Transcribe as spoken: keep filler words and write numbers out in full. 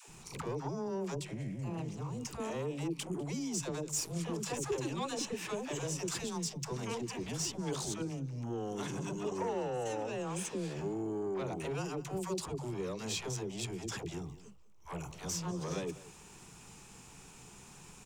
Comment vas-tu? Ça va bien, et toi? Elle est tout... Oui, ça va toujours très très bien. Demande à chaque fois. Eh ben, c'est très gentil de t'en inquiéter. Merci beaucoup. Personnellement. C'est vrai, hein, c'est vrai. Oh. Voilà. Eh ben, pour votre gouverne, chers amis, je vais très bien. Voilà, merci. Voilà.